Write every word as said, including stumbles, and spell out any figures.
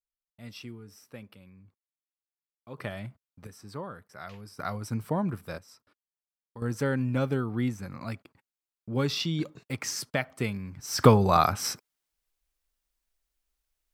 and she was thinking, okay, this is Oryx. I was I was informed of this. Or is there another reason? Like, was she expecting Skolas?